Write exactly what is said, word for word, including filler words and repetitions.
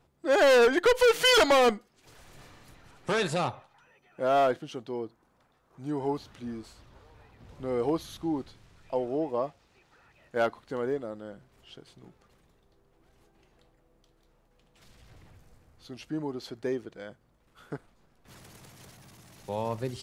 Nee, hier kommen voll viele, Mann! Predator! Ja, ich bin schon tot. New Host, please. Nö, Host ist gut. Aurora. Ja, guck dir mal den an, ey. Scheiß Noob. So ein Spielmodus für David, ey. Boah, wenn ich